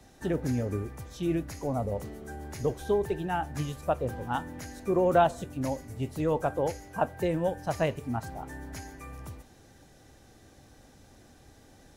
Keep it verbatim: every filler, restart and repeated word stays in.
出力によるシール機構など独創的な技術パテントがスクロール圧縮機の実用化と発展を支えてきました。